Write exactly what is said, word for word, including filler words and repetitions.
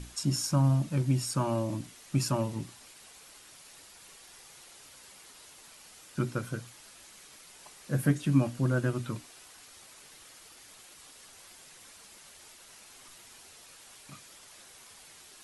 six cents, huit cents, huit cents euros. Tout à fait. Effectivement, pour l'aller-retour.